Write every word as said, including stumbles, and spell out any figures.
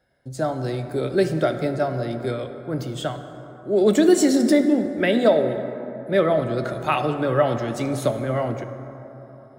这样的一个类型短片这样的一个问题上，我我觉得其实这部没有没有让我觉得可怕，或者没有让我觉得惊悚，没有让我觉得